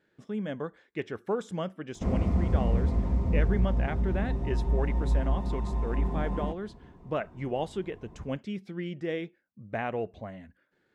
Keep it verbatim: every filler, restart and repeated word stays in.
Monthly member, get your first month for just twenty-three dollars. Every month after that is forty percent off, so it's thirty-five dollars. But you also get the twenty-three day battle plan.